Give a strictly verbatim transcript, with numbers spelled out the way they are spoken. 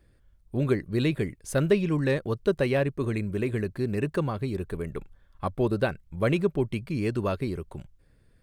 உங்கள் விலைகள் சந்தையிலுள்ள ஒத்த தயாரிப்புகளின் விலைகளுக்கு நெருக்கமாக இருக்க வேண்டும், அப்போதுதான் வணிகப் போட்டிக்கு ஏதுவாக இருக்கும்.